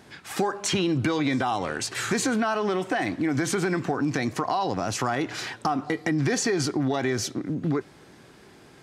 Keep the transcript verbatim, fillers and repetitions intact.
fourteen billion dollars. This is not a little thing. You know, this is an important thing for all of us, right? Um, and, and this is what is what